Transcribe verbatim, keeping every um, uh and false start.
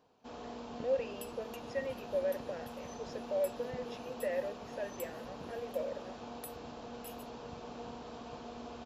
Morì in condizioni di povertà e fu sepolto nel cimitero di Salviano, a Livorno.